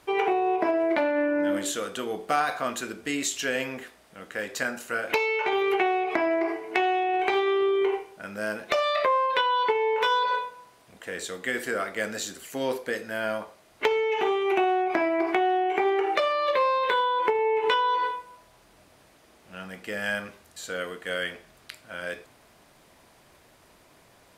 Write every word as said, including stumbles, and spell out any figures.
Then we sort of double back onto the B string, okay, tenth fret, and then, okay, so I'll go through that again. This is the fourth bit now. And again, so we're going uh,